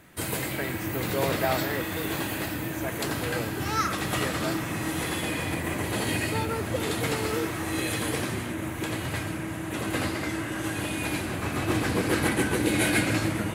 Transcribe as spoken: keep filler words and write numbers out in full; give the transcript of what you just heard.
Train's still going down there too. Second for the C S N.